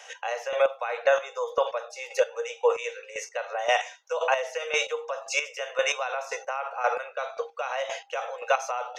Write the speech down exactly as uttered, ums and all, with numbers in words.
ऐसे में फाइटर भी दोस्तों पच्चीस जनवरी को ही रिलीज कर रहे हैं। तो ऐसे में जो पच्चीस जनवरी वाला सिद्धार्थ आर्यन का तुक्का है, क्या उनका साथ